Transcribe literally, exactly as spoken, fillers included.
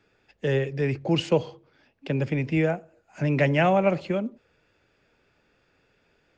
eh, de discursos que en definitiva han engañado a la región